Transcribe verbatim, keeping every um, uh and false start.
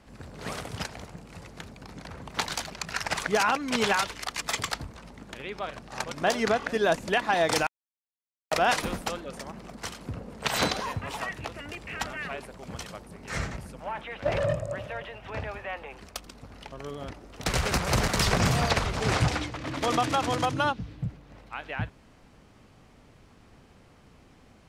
يا عمي العب ريفر عمال يبدل الاسلحه يا جدعان بقى. دول لو سمحت مش عايز اكون ماني باكسنج. Watch your six. Resurgence window is ending. فول مبنى فول مبنى عادي عادي.